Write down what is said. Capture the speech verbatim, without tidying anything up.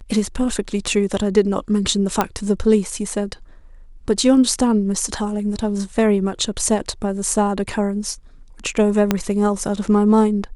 "It is perfectly true that I did not mention the fact to the police," he said. "But you understand, Mister Tarling, that I was very much upset by the sad occurrence, which drove everything else out of my mind.